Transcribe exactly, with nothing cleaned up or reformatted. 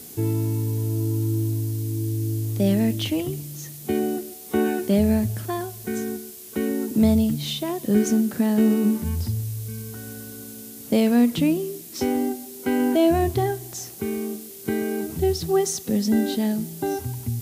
There are trees, there are clouds, many shadows and crowds. There are dreams, there are doubts, there's whispers and shouts.